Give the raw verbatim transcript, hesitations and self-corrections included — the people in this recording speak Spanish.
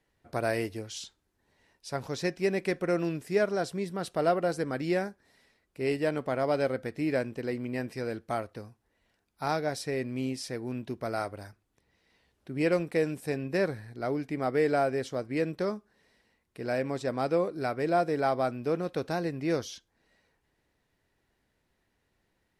para ellos. San José tiene que pronunciar las mismas palabras de María que ella no paraba de repetir ante la inminencia del parto. Hágase en mí según tu palabra. Tuvieron que encender la última vela de su adviento, que la hemos llamado la vela del abandono total en Dios.